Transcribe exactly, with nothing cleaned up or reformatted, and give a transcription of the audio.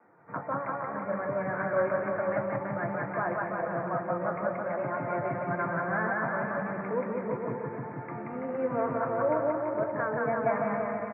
apa teman-teman yang ada di internet banyak banget banget dari materi kemana-mana itu. Jadi mau aku buat kalian yang